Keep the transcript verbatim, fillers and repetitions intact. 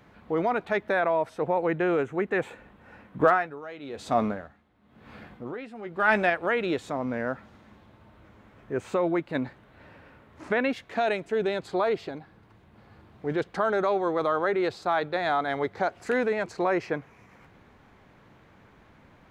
We want to take that off, so what we do is we just grind a radius on there. The reason we grind that radius on there is so we can finish cutting through the insulation. We just turn it over with our radius side down and we cut through the insulation